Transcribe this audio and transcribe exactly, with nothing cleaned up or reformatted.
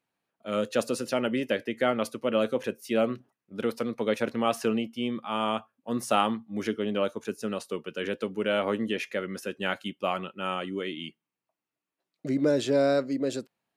Často se třeba nabízí taktika nastupovat daleko před cílem, na druhou stranu Pogačar to má silný tým a on sám může klidně daleko před cílem nastoupit, takže to bude hodně těžké vymyslet nějaký plán na U A E. Víme, že, víme, že